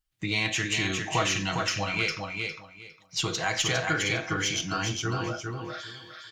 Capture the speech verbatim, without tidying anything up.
the answer to answer question to number twenty-eight. twenty-eight. So it's Acts chapter eight, verses nine through eleven.